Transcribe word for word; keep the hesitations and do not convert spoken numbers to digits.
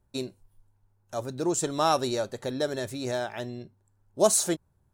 أو في الدروس الماضية وتكلمنا فيها عن وصف